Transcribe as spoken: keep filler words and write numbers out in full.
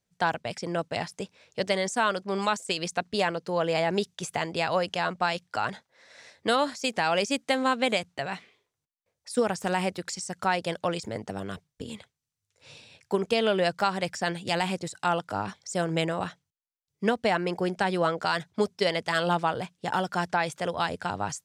tarpeeksi nopeasti, joten en saanut mun massiivista pianotuolia ja mikkiständiä oikeaan paikkaan. No, sitä oli sitten vaan vedettävä. Suorassa lähetyksessä kaiken olisi mentävä nappiin. Kun kello lyö kahdeksan ja lähetys alkaa, se on menoa. Nopeammin kuin tajuankaan, mut työnnetään lavalle ja alkaa taisteluaikaa vasta.